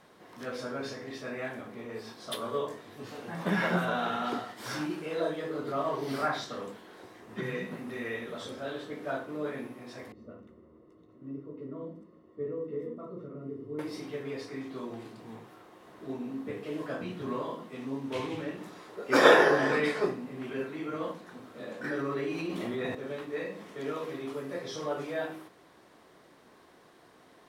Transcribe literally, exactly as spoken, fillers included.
del saber-se cristiano, que es Salvador, uh, si él había encontrado algún rastro de, de la sociedad del espectáculo en, en Sacristán. Me dijo que no, pero que Paco Fernández Buey sí que había escrito un, un pequeño capítulo en un volumen que yo encontré en, en mi libro. Eh, me lo leí, evidentemente, pero me di cuenta que solo había